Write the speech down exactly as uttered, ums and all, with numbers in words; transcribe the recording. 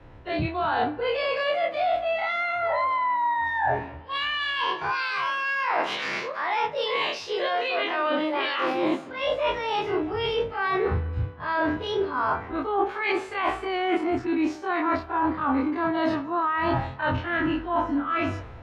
Lagi one. We're gonna go to Disneyland! I don't think she knows what Disneyland is. Basically, it's a really fun um, theme park. With all princesses, it's gonna be so much fun. Come, we can go and learn to ride, have candy floss and ice